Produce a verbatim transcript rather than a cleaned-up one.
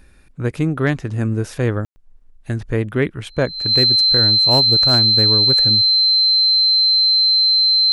The king granted him this favor, and paid great respect to David's parents all the time they were with him.